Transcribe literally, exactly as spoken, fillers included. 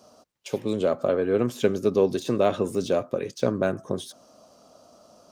Çok uzun cevaplar veriyorum. Süremiz de dolduğu için daha hızlı cevaplara geçeceğim. Ben konuştuk